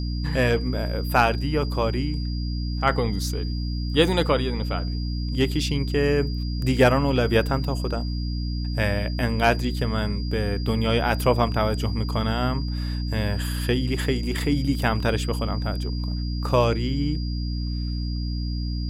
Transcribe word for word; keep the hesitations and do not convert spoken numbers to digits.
فردی یا کاری؟ هر کدوم دوست داری. یه دونه کاری یه دونه فردی. یکیش این که دیگران اولویتن تا خودم. انقدری که من به دنیای اطرافم توجه میکنم خیلی خیلی خیلی کمترش به خودم توجه میکنم. کاری